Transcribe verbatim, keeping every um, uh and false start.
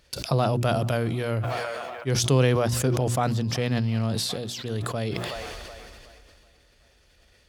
a little bit about your your story with football fans in training. You know, it's it's really quite